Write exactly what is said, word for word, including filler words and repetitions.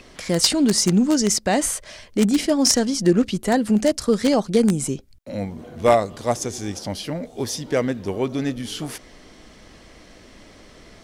Création de ces nouveaux espaces, les différents services de l'hôpital vont être réorganisés. On va, grâce à ces extensions, aussi permettre de redonner du souffle